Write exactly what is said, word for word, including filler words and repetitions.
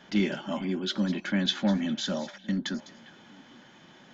idea how he was going to transform himself into